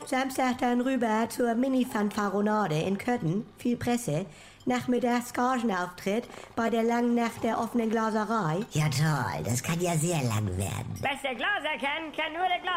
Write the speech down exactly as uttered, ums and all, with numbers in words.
Samstag dann rüber zur Mini-Fanfaronade in Köthen, viel Presse, Nachmittags-Gagenauftritt bei der langen Nacht der offenen Glaserei. Ja toll, das kann ja sehr lang werden. Was der Glaser kann, kann nur der Glaser.